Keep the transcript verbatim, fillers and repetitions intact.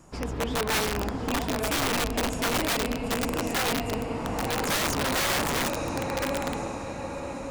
Споживаємо